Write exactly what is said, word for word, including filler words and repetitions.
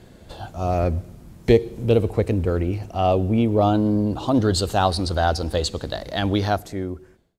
Uh, bit, bit of a quick and dirty. Uh, we run hundreds of thousands of ads on Facebook a day, and we have to